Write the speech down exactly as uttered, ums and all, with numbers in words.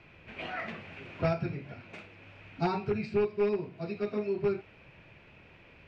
प्राथमिकता आंतरिक स्रोत को अधिकतम उपयोग